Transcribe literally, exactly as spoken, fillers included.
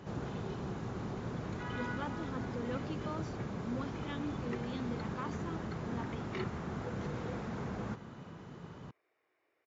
Los datos arqueológicos muestran que vivían de la caza y la pesca.